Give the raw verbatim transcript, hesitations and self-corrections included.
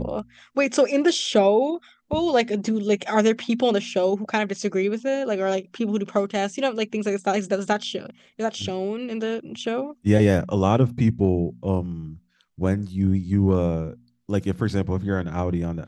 people. Wait, so in the show, oh, like, do like are there people in the show who kind of disagree with it, like, or like people who do protests, you know, like things like that? Is that is that show is that shown in the show? Yeah, yeah. A lot of people, um, when you you uh like if for example, if you're an Audi on the